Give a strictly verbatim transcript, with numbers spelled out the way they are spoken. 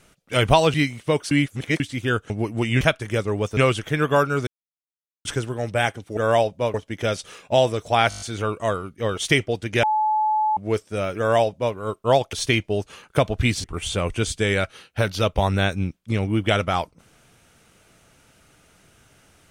I apologize, folks, we used to hear what, what you kept together with. You know, as a kindergartner, because we're going back and forth, are all about because all the classes are are, are stapled together. With uh, are all are, are all stapled, a couple pieces or so. Just a uh, heads up on that, and you know we've got about